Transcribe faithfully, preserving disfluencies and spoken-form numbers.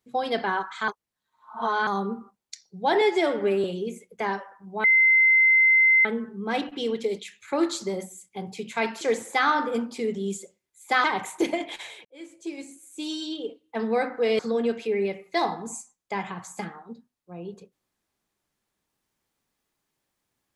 point about how um, one of the ways that one One might be able to approach this and to try to sound into these texts is to see and work with colonial period films that have sound, right?